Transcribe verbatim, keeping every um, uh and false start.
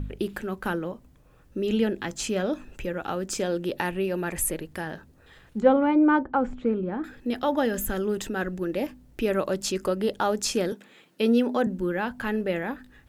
ik nokalo milion achiel piero auchiel gi ariyo mar sirikal. Jolweny mag Australia ne ogoyo salut mar bunde piero ochiko gi auchiel e nyim od bura Canberra